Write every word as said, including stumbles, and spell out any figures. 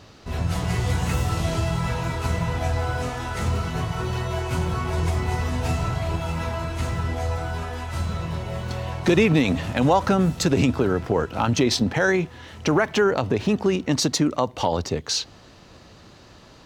Good evening and welcome to the Hinckley Report. I'm Jason Perry, Director of the Hinckley Institute of Politics.